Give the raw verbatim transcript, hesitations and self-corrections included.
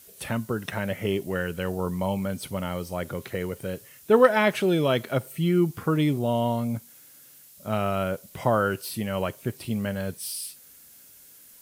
tempered kind of hate where there were moments when I was like okay with it. There were actually like a few pretty long uh, parts, you know, like fifteen minutes